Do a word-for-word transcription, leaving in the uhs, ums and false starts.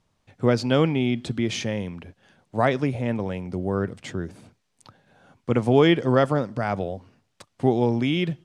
who has no need to be ashamed, rightly handling the word of truth. But avoid irreverent babble, for it will lead